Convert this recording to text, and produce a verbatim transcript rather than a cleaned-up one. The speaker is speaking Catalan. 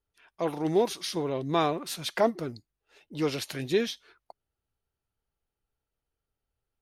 Els rumors sobre el mal s'escampen i els estrangers